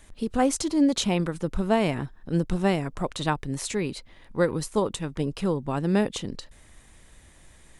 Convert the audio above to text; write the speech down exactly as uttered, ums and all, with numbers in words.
He placed it in the chamber of the purveyor, and the purveyor propped it up in the street, where it was thought to have been killed by the merchant.